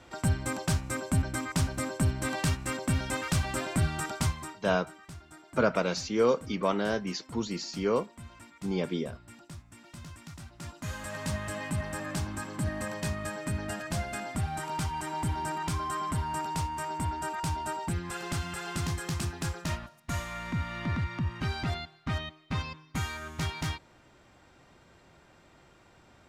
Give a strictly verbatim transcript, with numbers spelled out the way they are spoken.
De preparació i bona disposició n'hi havia.